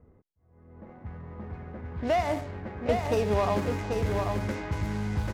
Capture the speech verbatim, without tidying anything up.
This is Cage World. It's Cage World.